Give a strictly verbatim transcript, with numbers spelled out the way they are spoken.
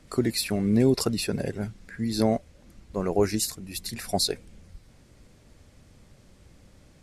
Collection néo-traditionnelle, puisant dans le registre du style français.